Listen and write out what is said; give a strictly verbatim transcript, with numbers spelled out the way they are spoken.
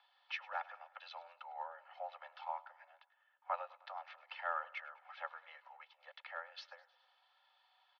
She wrapped him up at his own door and hold him in talk a minute, while I looked on from the carriage or whatever vehicle we can get to carry us there.